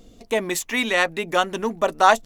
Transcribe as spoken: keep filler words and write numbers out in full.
chemistry lab ਦੀ ਗੰਧ ਨੂੰ ਬਰਦਾਸ਼ਤ